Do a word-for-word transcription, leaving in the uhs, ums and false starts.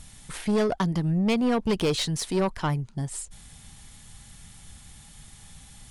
feel under many obligations for your kindness.